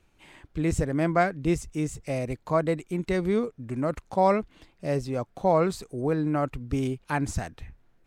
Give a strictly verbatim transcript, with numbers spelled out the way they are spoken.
Please remember, this is a recorded interview. Do not call, as your calls will not be answered.